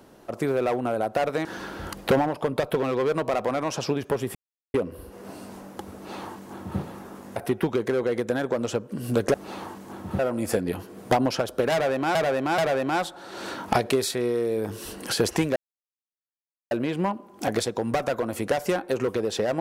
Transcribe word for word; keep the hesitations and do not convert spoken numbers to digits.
A partir de la una de la tarde tomamos contacto con el Gobierno para ponernos a su disposición. La actitud que creo que hay que tener cuando se declara un incendio. Vamos a esperar además, además, además a que se, se extinga el mismo, a que se combata con eficacia, es lo que deseamos.